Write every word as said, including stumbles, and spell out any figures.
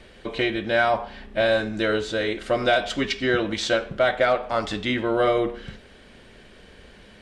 located now, and there's a, from that switchgear it'll be sent back out onto Deva Road